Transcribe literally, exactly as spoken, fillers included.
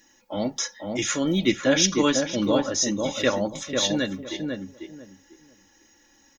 Ant et fournit les tâches correspondant à ces différentes fonctionnalités.